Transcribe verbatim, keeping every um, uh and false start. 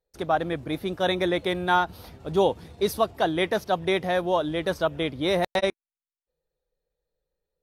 के बारे में ब्रीफिंग करेंगे, लेकिन जो इस वक्त का लेटेस्ट अपडेट है वो लेटेस्ट अपडेट ये है